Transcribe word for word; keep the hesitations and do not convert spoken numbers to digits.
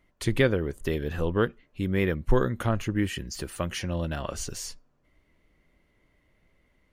Together with David Hilbert, he made important contributions to functional analysis.